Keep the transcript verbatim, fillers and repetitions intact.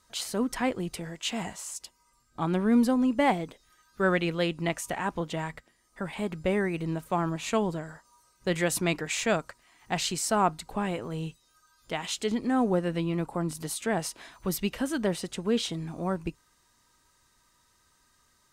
so tightly to her chest. On the room's only bed, Rarity laid next to Applejack, her head buried in the farmer's shoulder. The dressmaker shook as she sobbed quietly. Dash didn't know whether the unicorn's distress was because of their situation or because